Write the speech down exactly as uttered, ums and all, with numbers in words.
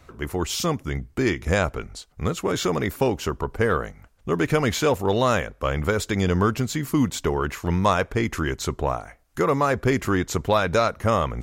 before something big happens. And that's why so many folks are preparing. They're becoming self-reliant by investing in emergency food storage from My Patriot Supply. Go to my patriot supply dot com and